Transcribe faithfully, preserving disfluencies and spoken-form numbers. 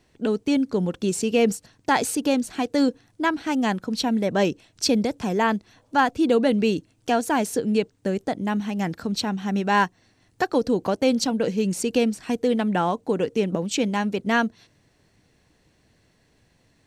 đầu tiên của một kỳ SEA Games tại SEA Games hai mươi tư năm hai nghìn không trăm lẻ bảy trên đất Thái Lan và thi đấu bền bỉ kéo dài sự nghiệp tới tận năm hai nghìn không trăm hai mươi ba. Các cầu thủ có tên trong đội hình SEA Games hai mươi tư năm đó của đội tuyển bóng chuyền nam Việt Nam